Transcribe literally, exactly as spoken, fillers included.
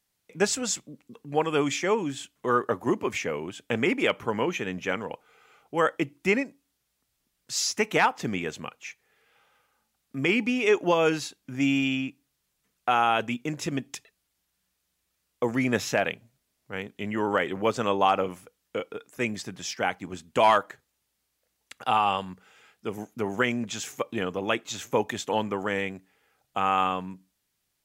This was one of those shows, or a group of shows, and maybe a promotion in general, where it didn't stick out to me as much. Maybe it was the uh, the intimate arena setting, right? And you were right. It wasn't a lot of uh, things to distract you. It was dark. Um, the the ring just, you know, the light just focused on the ring. Um,